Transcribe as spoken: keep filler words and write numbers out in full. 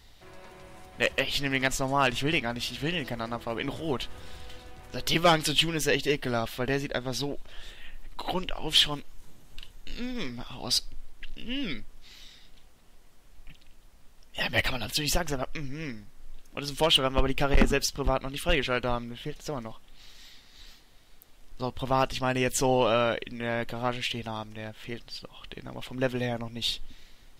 Ne, ich nehme den ganz normal. Ich will den gar nicht. Ich will den in keiner anderen Farbe. In Rot. Den Wagen zu tunen ist ja echt ekelhaft, weil der sieht einfach so grundauf schon mm, aus. Mm. Ja, mehr kann man dazu nicht sagen. Sondern, mm, und das ist ein Vorschlag, weil wir die Karre selbst privat noch nicht freigeschaltet haben. Das fehlt jetzt immer noch. So, privat, ich meine jetzt so äh, in der Garage stehen haben. Der fehlt uns noch. Den haben wir vom Level her noch nicht.